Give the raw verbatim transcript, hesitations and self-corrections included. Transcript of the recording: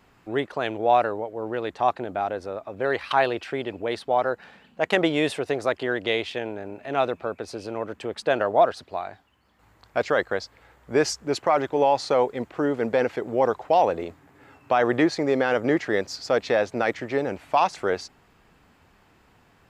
reclaimed water, what we're really talking about is a, a very highly treated wastewater that can be used for things like irrigation and, and other purposes in order to extend our water supply. That's right, Chris. This, this project will also improve and benefit water quality by reducing the amount of nutrients such as nitrogen and phosphorus